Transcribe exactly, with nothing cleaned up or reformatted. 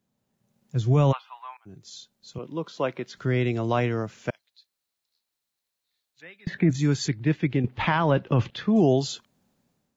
as well as the luminance. So it looks like it's creating a lighter effect. Vegas gives you a significant palette of tools